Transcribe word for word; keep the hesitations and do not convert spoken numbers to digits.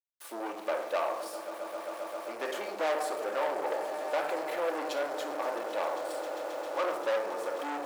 fooled by dogs. And the three dogs of the novel, Duck and Curly joined two other dogs. One of them was a big